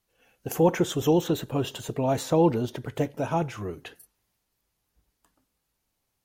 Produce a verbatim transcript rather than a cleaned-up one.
The fortress was also supposed to supply soldiers to protect the Hajj route.